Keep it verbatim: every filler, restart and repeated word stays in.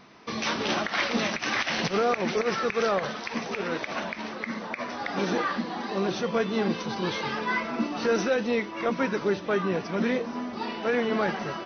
Браво, просто браво. Он еще поднимется, слушай. Сейчас задние копыта хочешь поднять. Смотри, смотри внимательно.